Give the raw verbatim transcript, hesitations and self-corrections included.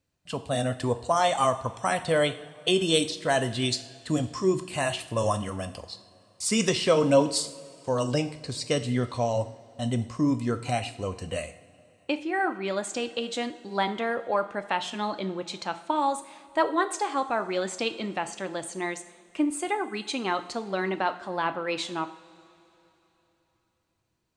planner to apply our proprietary eighty-eight strategies to improve cash flow on your rentals. See the show notes for a link to schedule your call and improve your cash flow today. If you're a real estate agent, lender, or professional in Wichita Falls that wants to help our real estate investor listeners, consider reaching out to learn about collaboration opportunities.